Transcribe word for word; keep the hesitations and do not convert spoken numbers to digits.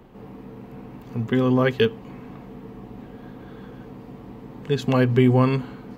I really like it. This might be one